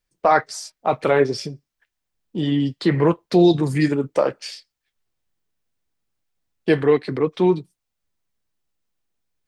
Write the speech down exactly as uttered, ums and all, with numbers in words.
táxi atrás, assim, e quebrou todo o vidro do táxi. Quebrou, quebrou tudo.